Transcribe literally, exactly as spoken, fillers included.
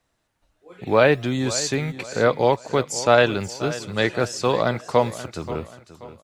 Why do you think our awkward silences make us so uncomfortable?